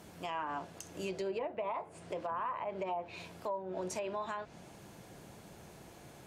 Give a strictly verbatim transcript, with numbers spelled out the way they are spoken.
Uh, you do your best, diba? And then, kung unsay mo hang